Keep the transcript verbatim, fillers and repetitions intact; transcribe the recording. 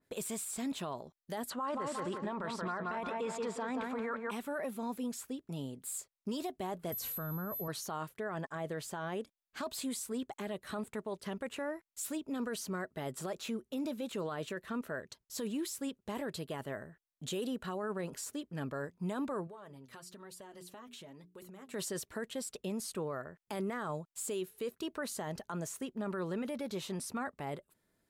is essential. That's why the Sleep Number Smart Bed is designed for your ever-evolving sleep needs. Need a bed that's firmer or softer on either side? Helps you sleep at a comfortable temperature? Sleep Number Smart Beds let you individualize your comfort, so you sleep better together. J D Power ranks Sleep Number number one in customer satisfaction with mattresses purchased in-store. And now, save fifty percent on the Sleep Number Limited Edition Smart Bed